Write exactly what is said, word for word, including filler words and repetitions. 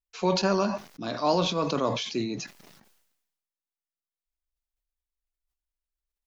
Fuortelle mei alles wat derop stiet.